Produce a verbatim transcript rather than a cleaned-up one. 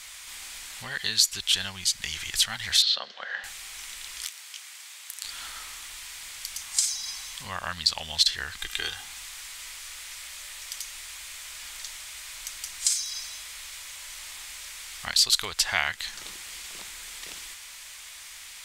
Where is the Genoese Navy? It's around here somewhere. Oh, our army's almost here. Good, good. Alright, so let's go attack.